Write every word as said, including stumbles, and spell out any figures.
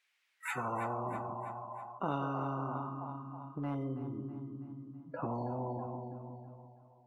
佛阿弥陀